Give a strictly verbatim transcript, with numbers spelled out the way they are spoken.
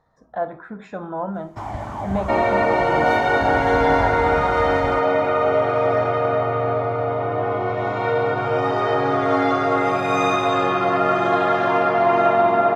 at a crucial moment and make